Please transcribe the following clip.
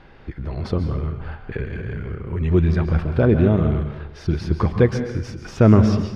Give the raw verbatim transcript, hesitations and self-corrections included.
En somme, euh, euh, au niveau des aires préfrontales, eh bien, euh, ce, ce cortex s'amincit.